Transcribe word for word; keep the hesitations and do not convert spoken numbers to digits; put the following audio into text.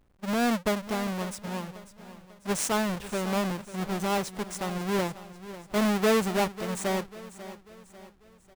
The man bent down once more. He was silent for a moment with his eyes fixed on the wheel. Then he rose erect and said,